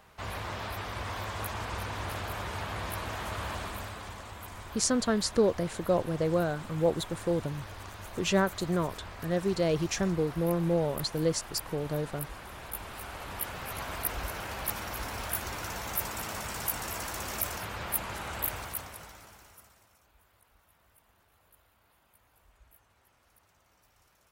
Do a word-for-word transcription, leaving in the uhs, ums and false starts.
He sometimes thought they forgot where they were and what was before them, but Jacques did not, and every day he trembled more and more as the list was called over.